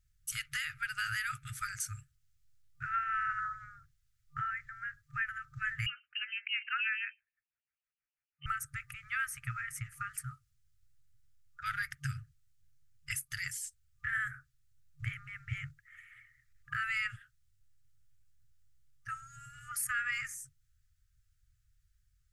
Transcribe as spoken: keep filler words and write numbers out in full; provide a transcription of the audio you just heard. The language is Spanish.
siete, ¿verdadero o falso? Uh, ay, no me acuerdo cuál es. Más pequeño, así que voy a decir falso. Correcto. Es tres. Ah, bien, bien, bien. A ver. ¿Tú sabes